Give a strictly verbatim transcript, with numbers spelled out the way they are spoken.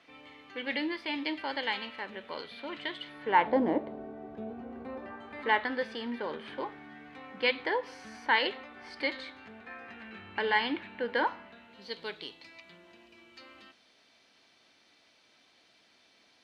We'll be doing the same thing for the lining fabric also. Just flatten it, flatten the seams also, get the side stitch aligned to the zipper teeth.